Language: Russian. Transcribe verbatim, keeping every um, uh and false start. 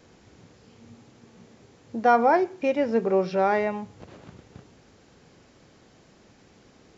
давай перезагружаем